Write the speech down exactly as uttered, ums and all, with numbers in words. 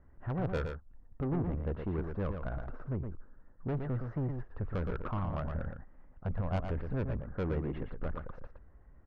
However, believing that she was still fast asleep, Rachel ceased to further call on her until after serving her ladyship's breakfast.